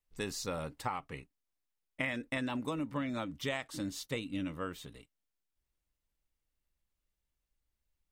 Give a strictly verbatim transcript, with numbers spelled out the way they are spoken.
this uh, topic, and and I'm going to bring up Jackson State University.